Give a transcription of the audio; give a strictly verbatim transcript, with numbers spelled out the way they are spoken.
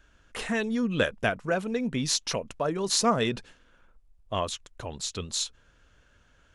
"Can you let that ravening beast trot by your side?" asked Constance.